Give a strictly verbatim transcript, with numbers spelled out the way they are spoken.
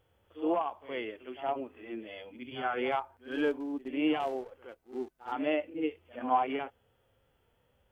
ဆိုတော့ဖွဲ့ရဲ့လှုပ်ရှားမှုသတင်းတွေကိုမီဒီယာတွေကလွယ်လွယ်ကူကူသတင်းရဖို့အတွက်ကိုဒါမဲ့နေ့ဇန်နဝါရီ